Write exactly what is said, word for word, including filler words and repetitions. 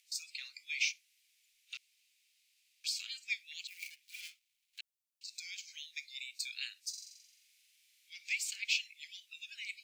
self-calculation. Precisely what you should do, and to do it from beginning to end. With this action, you will eliminate